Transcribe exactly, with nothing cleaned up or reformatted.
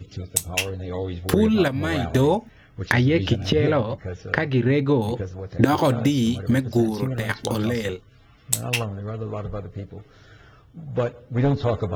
Pul la mai do aye kichelo kagirego doko di meguru de olel. Not alone, there are a lot of other people, but we don't talk about